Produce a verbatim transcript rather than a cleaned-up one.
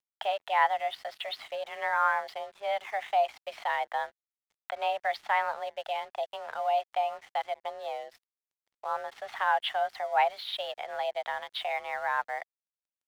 Kate gathered her sister's feet in her arms and hid her face beside them. The neighbors silently began taking away things that had been used, while Missus Howe chose her whitest sheet and laid it on a chair near Robert.